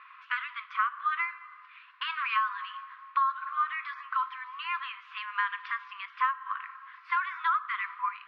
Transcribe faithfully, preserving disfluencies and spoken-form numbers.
Better than tap water? In reality, bottled water doesn't go through nearly the same amount of testing as tap water, so it is not better for you.